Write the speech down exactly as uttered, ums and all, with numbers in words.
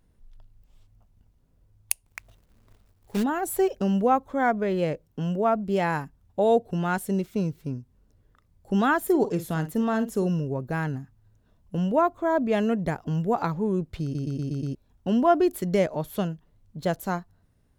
Kumasi mboakorabea yɛ mboabea a ɔwɔ Kumasi ne mfimfin. Kumasi wɔ Asantehene mu wɔ Ghana. Mboakorabea no da mboa ahorow pii. Mboa bi te dɛ ɔson, gyata.